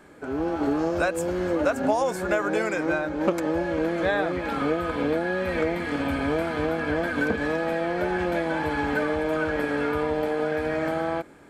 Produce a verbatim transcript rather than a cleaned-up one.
That's that's balls for never doing it, man. Yeah.